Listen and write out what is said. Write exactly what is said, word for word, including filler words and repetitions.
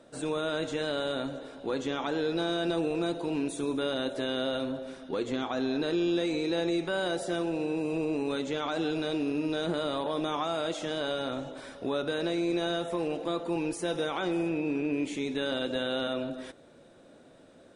أزواجا وجعلنا نومكم سباتا وجعلنا الليل لباسا وجعلنا النهار معاشا وبنينا فوقكم سبعا شدادا